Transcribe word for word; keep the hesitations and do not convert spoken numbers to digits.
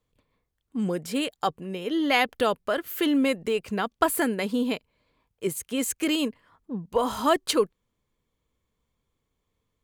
مجھے اپنے لیپ ٹاپ پر فلمیں دیکھنا پسند نہیں ہے۔ اس کی اسکرین بہت چھوٹی